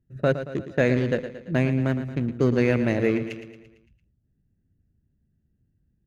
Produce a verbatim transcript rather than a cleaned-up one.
first child nine months into their marriage.